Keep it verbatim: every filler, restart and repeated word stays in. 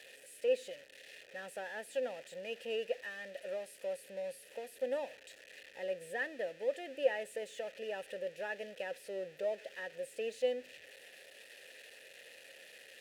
station. NASA astronaut Nick Hague and Roscosmos cosmonaut Alexander boarded the I S S shortly after the Dragon capsule docked at the station.